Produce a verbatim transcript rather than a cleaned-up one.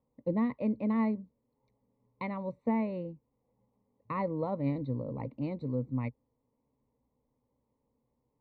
And I and, and I and I will say I love Angela. Like Angela's my